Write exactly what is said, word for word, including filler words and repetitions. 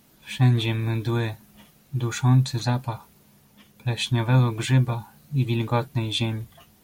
"Wszędzie mdły, duszący zapach pleśniowego grzyba i wilgotnej ziemi."